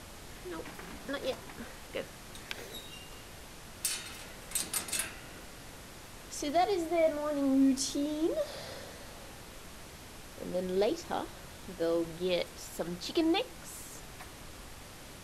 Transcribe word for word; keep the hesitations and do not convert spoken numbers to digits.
Nope, not yet. Go. So that is their morning routine. And then later, they'll get some chicken necks